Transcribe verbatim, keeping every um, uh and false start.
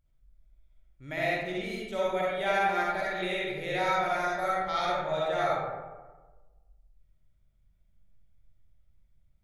मैथिली चौबटिया नाटक लेल घेरा बना कऽ ठाढ़ भऽ जाउ।